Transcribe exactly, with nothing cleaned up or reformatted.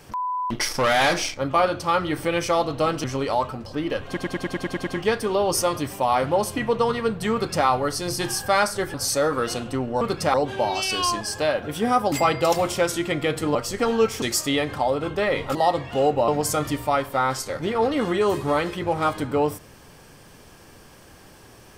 trash, and by the time you finish all the dungeons, usually all completed. To, to, to, to, to, to, to get to level seventy-five, most people don't even do the tower since it's faster for servers and do work the tower bosses instead. If you have a by double chest, you can get to Lux. You can literally sixty and call it a day. A lot of boba level seventy-five faster. The only real grind people have to go through